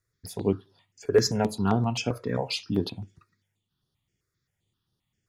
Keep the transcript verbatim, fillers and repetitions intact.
zurück, für dessen Nationalmannschaft er auch spielte.